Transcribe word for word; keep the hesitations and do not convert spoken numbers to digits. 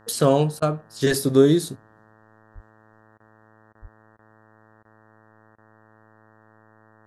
Som, sabe? Você já estudou isso?